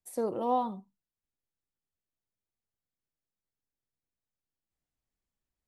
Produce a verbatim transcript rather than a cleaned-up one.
Sự luôn.